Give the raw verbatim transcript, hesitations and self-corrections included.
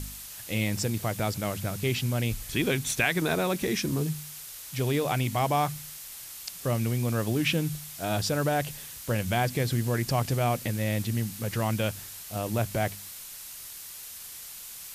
and seventy-five thousand dollars in allocation money. See, they're stacking that allocation money. Jalil Anibaba from New England Revolution, uh, center back. Brandon Vasquez, who we've already talked about, and then Jimmy Madronda, uh, left back.